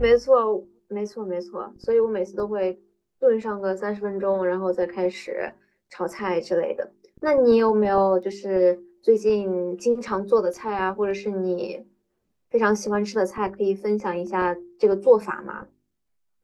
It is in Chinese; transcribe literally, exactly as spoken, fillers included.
没错，没错，没错。所以我每次都会炖上个三十分钟，然后再开始炒菜之类的。那你有没有就是最近经常做的菜啊，或者是你非常喜欢吃的菜，可以分享一下这个做法吗？